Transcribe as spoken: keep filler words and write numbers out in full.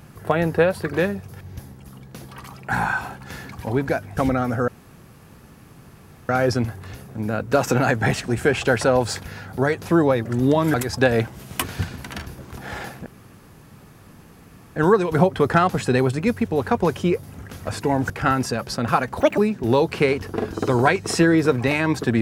Fantastic day. Well, we've got coming on the horizon, and uh, Dustin and I basically fished ourselves right through a one August day. And really what we hope to accomplish today was to give people a couple of key uh, storm concepts on how to quickly locate the right series of dams to be